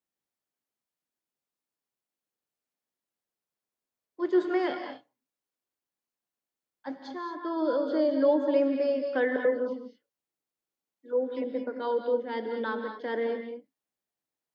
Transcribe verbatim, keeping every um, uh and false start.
कुछ उसमें अ अच्छा, तो उसे लो फ्लेम पे कर लो कुछ। लो फ्लेम पे पकाओ तो शायद वो ना कच्चा रहे।